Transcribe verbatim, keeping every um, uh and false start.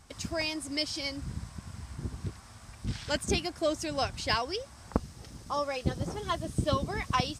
transmission. Let's take a closer look, shall we? All right, now this one has a silver ice